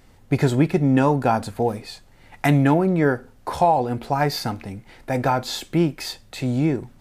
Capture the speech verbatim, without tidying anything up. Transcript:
because we could know God's voice. And knowing your call implies something, that God speaks to you.